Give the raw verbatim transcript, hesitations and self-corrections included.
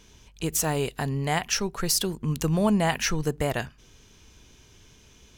It's a, a natural crystal. The more natural, the better.